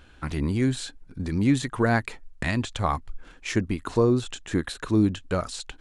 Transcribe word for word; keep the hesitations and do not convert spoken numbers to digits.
Not in use, the music rack and top should be closed to exclude dust.